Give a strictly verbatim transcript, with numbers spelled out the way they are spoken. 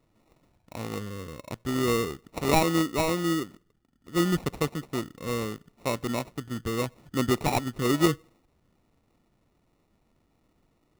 Og, øh, og det øh, så jeg er jo jeg er jo rimelig fortrystningsfuld øh, for at det nok skal blive bedre, men det er klart, vi kan ikke